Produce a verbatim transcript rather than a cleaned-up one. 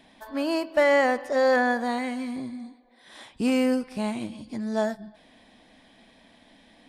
me better than you can love.